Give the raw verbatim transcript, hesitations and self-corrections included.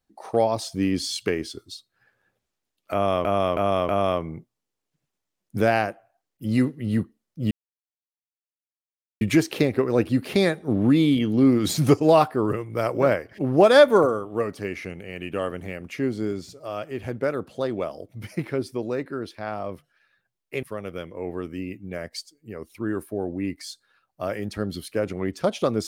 cross these spaces. Um, um, um, that you you you you just can't go, like, you can't re-lose the locker room that way. Whatever rotation Andy Darvingham chooses, uh, it had better play well, because the Lakers have in front of them over the next, you know, three or four weeks uh, in terms of schedule. We touched on this